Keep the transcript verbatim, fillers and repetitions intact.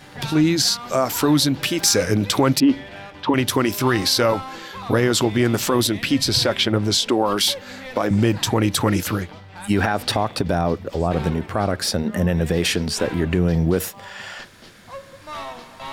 please, uh, frozen pizza in twenty twenty-three. So Rao's will be in the frozen pizza section of the stores by mid twenty twenty-three. You have talked about a lot of the new products and, and innovations that you're doing with